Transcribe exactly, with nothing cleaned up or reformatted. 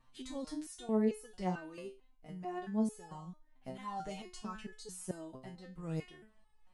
He told him stories of Dowey and Mademoiselle, and how they had taught her to sew and embroider.